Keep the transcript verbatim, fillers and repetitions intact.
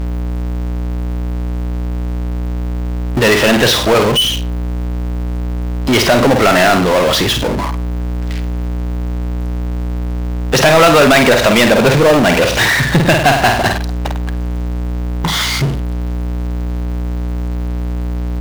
de diferentes juegos y están como planeando o algo así, supongo. Están hablando del Minecraft también, ¿te apetece probar el Minecraft?